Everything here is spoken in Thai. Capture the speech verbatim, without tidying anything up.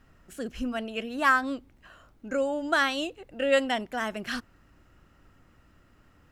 สื่อพิมพ์วันนี้หรือยังรู้ไหมเรื่องนั้นกลายเป็นข่าว